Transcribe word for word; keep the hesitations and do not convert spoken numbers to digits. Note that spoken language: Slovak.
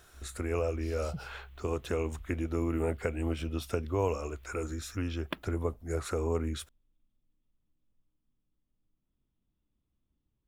strieľali a to odtiaľ, keď je dobrý brankár, nemôže dostať gól, ale teraz zistili, že treba, jak sa hovorí,